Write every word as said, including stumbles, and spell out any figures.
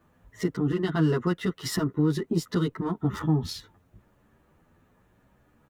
C'est en général la voiture qui s'impose historiquement en France.